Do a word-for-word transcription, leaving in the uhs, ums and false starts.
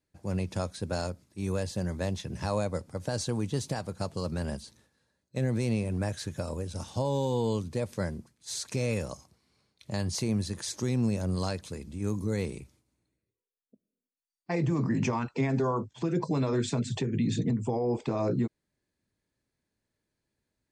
when he talks about the U S intervention. However, Professor, we just have a couple of minutes. Intervening in Mexico is a whole different scale and seems extremely unlikely. Do you agree? I do agree, John. And there are political and other sensitivities involved. Uh, you know,